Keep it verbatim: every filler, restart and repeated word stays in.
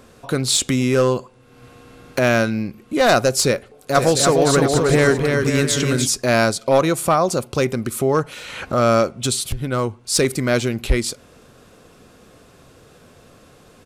glockenspiel, and yeah, that's it. I've also I've already also prepared, prepared the instruments as audio files. I've played them before, uh, just, you know, safety measure in case